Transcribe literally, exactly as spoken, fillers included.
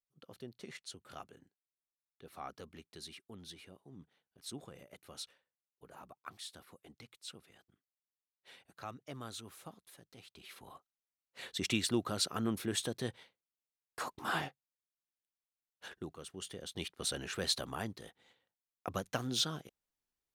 und auf den Tisch zu krabbeln. Der Vater blickte sich unsicher um, als suche er etwas oder habe Angst davor, entdeckt zu werden. Er kam Emma sofort verdächtig vor. Sie stieß Lukas an und flüsterte: »Guck mal!« Lukas wusste erst nicht, was seine Schwester meinte, aber dann sah er,